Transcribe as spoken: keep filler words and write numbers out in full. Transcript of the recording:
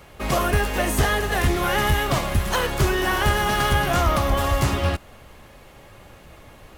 Por empezar de nuevo a tu lado.